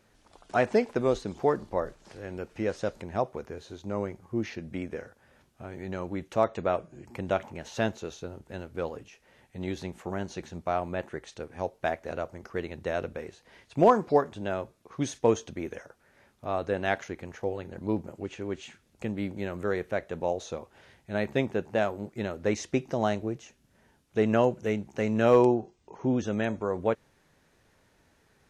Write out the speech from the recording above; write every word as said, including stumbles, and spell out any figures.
I think the most important part, and the P S F can help with this, is knowing who should be there. Uh, you know, we've talked about conducting a census in a, in a village and using forensics and biometrics to help back that up and creating a database. It's more important to know who's supposed to be there uh, than actually controlling their movement, which which can be, you know, very effective also. And I think that that you know they speak the language, they know they they know who's a member of what.